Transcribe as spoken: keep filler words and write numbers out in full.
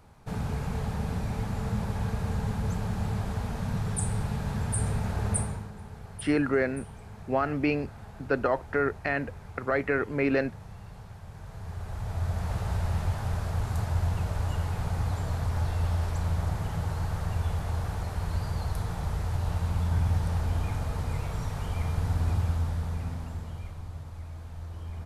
children, one being the doctor and writer Mayland.